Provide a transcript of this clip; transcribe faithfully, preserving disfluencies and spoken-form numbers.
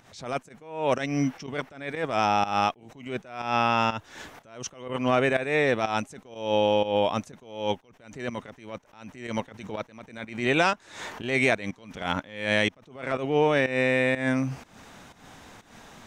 salatzeko orain txubertan ere, ba, Urkullu eta, eta Euskal Gobernua bera ere, ba, antzeko, antzeko kolpe antidemokratiko bat, antidemokratiko bat ematen ari direla, legearen kontra. E, aipatu beharra dugu, e,